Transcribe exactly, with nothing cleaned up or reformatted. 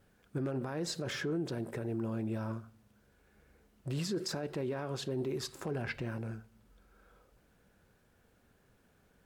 wenn man weiß, was schön sein kann im neuen Jahr. Diese Zeit der Jahreswende ist voller Sterne.